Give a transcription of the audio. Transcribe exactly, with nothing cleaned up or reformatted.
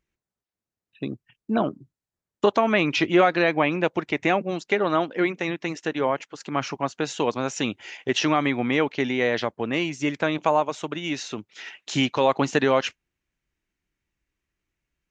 Sim. Não, totalmente. E eu agrego ainda porque tem alguns, queira ou não, eu entendo que tem estereótipos que machucam as pessoas, mas assim, eu tinha um amigo meu que ele é japonês e ele também falava sobre isso, que colocam um estereótipo